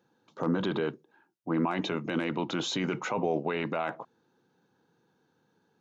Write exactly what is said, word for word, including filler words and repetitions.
permitted it, we might have been able to see the trouble way back